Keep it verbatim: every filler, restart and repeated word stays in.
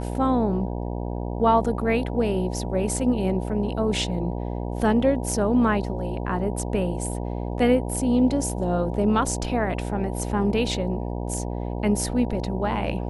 foam, while the great waves racing in from the ocean thundered so mightily at its base that it seemed as though they must tear it from its foundations and sweep it away.